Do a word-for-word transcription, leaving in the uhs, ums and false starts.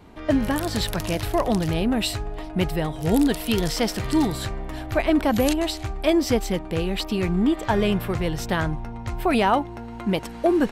Een basispakket voor ondernemers met wel honderdvierenzestig tools. Voor M K B'ers en Z Z P'ers die er niet alleen voor willen staan. Voor jou met onbeperkt